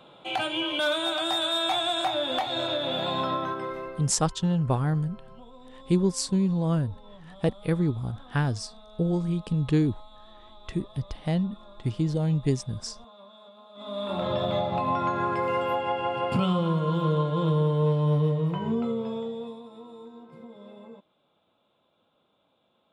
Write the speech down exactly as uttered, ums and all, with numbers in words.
In such an environment, he will soon learn that everyone has all he can do to attend to his own business.